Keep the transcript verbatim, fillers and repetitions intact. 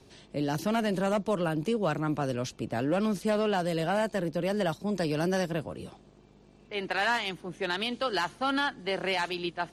en la zona de entrada por la antigua rampa del hospital. Lo ha anunciado la delegada territorial de la Junta, Yolanda de Gregorio. Entrará en funcionamiento la zona de rehabilitación